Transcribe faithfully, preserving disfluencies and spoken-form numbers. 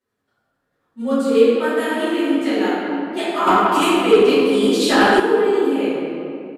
مجھے پتہ ہی نہیں چلا کہ آپ کے بیٹے کی شادی ہو رہی ہے!